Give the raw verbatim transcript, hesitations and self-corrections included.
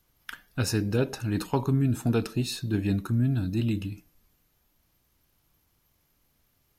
À cette date, les trois communes fondatrices deviennent communes déléguées.